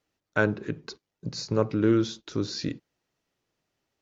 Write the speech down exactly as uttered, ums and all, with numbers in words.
And it it's not loose to see.